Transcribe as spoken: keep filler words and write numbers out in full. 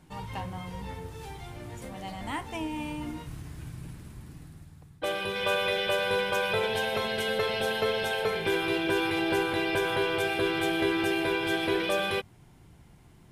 Magtanong. Simulan na natin.